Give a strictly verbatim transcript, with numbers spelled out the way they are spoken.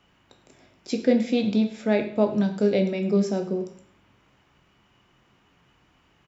Chicken Feet Deep Fried Pork Knuckle and Mango Sago